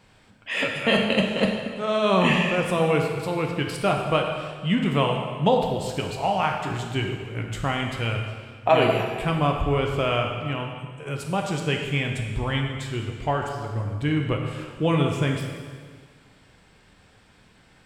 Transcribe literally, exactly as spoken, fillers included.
Oh, that's always it's always good stuff. But you develop multiple skills. All actors do, in trying to oh, you know, yeah. come up with uh, you know as much as they can to bring to the parts that they're going to do. But one of the things